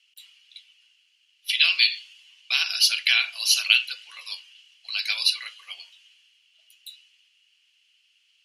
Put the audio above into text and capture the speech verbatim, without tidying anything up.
Finalment, va a cercar el Serrat de Purredó, on acaba el seu recorregut.